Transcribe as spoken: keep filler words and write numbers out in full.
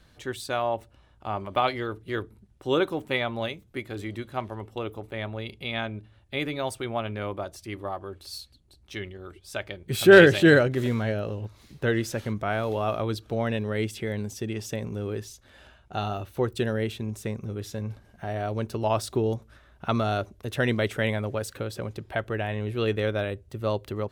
yourself, um, about your, your political family, because you do come from a political family, and anything else we want to know about Steve Roberts Junior Second. Sure, amazing. sure. I'll give you my uh, little thirty-second bio. Well, I was born and raised here in the city of Saint Louis, uh, fourth generation Saint Louisan. I uh, went to law school. I'm a attorney by training on the West Coast. I went to Pepperdine, and it was really there that I developed a real